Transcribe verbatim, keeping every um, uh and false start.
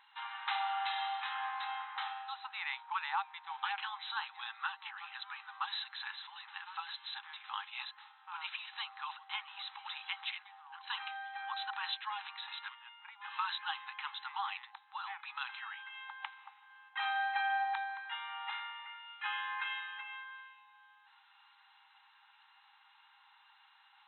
Posso dire in quale ambito? I can't say where Mercury has been the most successful in their first seventy-five years, but if you think of any sporty engine and think, what's the best driving system? The first name that comes to mind will be Mercury.